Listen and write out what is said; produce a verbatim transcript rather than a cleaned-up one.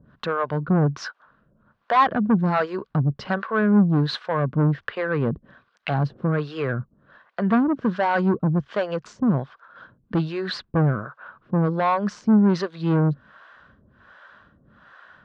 durable goods, that of the value of a temporary use for a brief period, as for a year, and that of the value of the thing itself, the use bearer, for a long series of years.